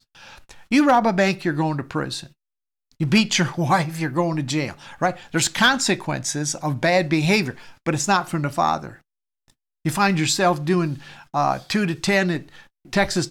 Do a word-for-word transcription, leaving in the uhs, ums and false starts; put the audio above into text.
You rob a bank, you're going to prison. You beat your wife, you're going to jail, right? There's consequences of bad behavior, but it's not from the Father. You find yourself doing uh, two to ten at Texas